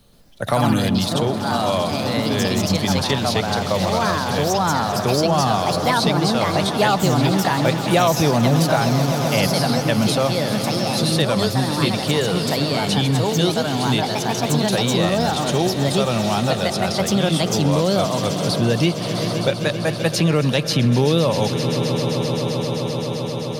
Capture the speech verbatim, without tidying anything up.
Der kommer noget af NIS to, og øh, i den finansielle sektor kommer der store, store sektorer. Jeg oplever nogle gange, jeg oplever nogle gange at, at man så, så sætter man sådan et dedikeret team ned, sådan et, du tager i af NIS to, så er der nogle andre, der tager sig hvad tænker du den rigtige måde og, og, og så videre. Det, hvad, hvad, hvad, hvad tænker du den rigtige måde at